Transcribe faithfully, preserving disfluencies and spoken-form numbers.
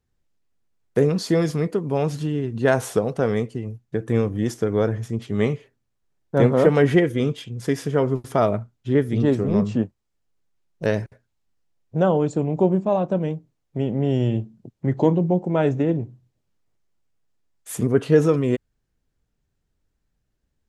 Tem uns filmes muito bons de, de ação também que eu tenho visto agora recentemente. Tem um que Aham. chama G vinte, não sei se você já ouviu falar. G vinte é o nome. G vinte? É. Não, esse eu nunca ouvi falar também. Me, me, me conta um pouco mais dele. Sim, vou te resumir.